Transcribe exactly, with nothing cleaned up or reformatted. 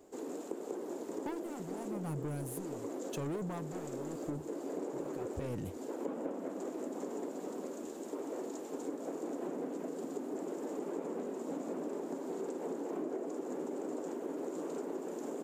Onye abụọ nọ na Brazil chọrọ ịgba bọọlụ ụkwụ dịka Pele.